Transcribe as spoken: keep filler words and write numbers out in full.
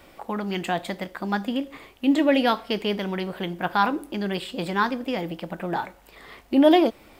கூடும் என்ற அச்சத்திற்கு மத்தியில் இன்று வெளியாகிய தேர்தல் முடிவுகளின் பிரகாரம் இந்தோனேஷிய ஜனாதிபதி அறிவிக்கப்பட்டுள்ளார். இந்நிலையில்